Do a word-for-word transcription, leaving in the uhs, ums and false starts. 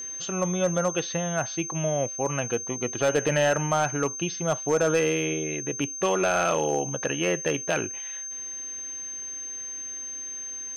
son los míos, al menos que sean así como Fortnite, que tú, que tú sabes que tiene armas loquísimas fuera de, de pistola o metralleta y tal.